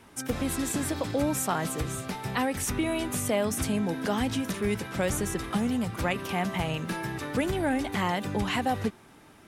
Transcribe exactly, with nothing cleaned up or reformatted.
For businesses of all sizes. Our experienced sales team will guide you through the process of owning a great campaign. Bring your own ad or have our